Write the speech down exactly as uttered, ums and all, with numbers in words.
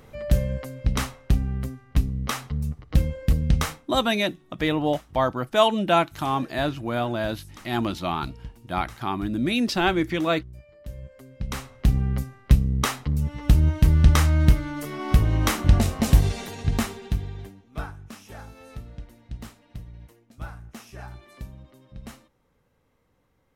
Loving it. Available Barbara Feldon dot com as well as Amazon dot com. In the meantime, if you like